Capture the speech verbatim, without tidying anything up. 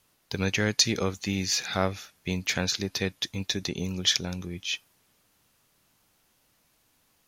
The majority of these have been translated into the English language.